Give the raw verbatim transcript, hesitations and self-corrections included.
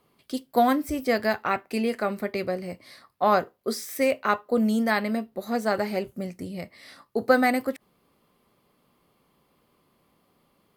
कि कौन-सी जगह आपके लिए कंफर्टेबल है और उससे आपको नींद आने में बहुत ज़्यादा हेल्प मिलती है। ऊपर मैंने कुछ